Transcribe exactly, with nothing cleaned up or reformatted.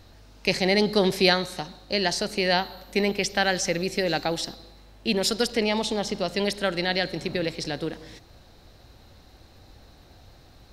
que generen confianza en la sociedad, tienen que estar al servicio de la causa. Y nosotros teníamos una situación extraordinaria al principio de legislatura.